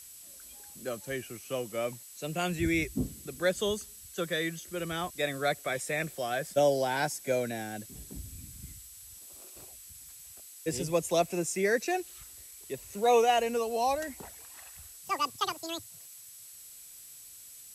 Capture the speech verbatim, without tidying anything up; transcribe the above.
That taste is so good. Sometimes you eat the bristles. It's okay, you just spit them out. Getting wrecked by sand flies. The last gonad. This is what's left of the sea urchin. You throw that into the water. So good. Check out the scenery.